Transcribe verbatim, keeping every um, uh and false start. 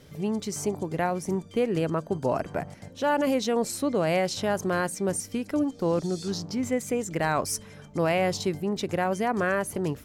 vinte e cinco graus em Telêmaco Borba. Já na região sudoeste, as máximas ficam em torno dos dezesseis graus. No oeste, vinte graus é a máxima em